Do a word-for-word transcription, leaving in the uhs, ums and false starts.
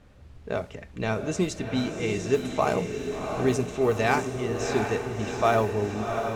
Okay, now this needs to be a zip file. The reason for that is so that the file will